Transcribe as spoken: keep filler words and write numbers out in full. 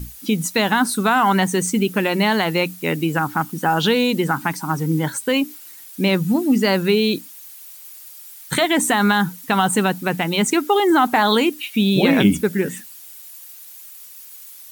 qui est différent. Souvent, on associe des colonels avec des enfants plus âgés, des enfants qui sont à l'université. Mais vous, vous avez très récemment commencé votre, votre famille. Est-ce que vous pourriez nous en parler, puis oui. euh, un petit peu plus?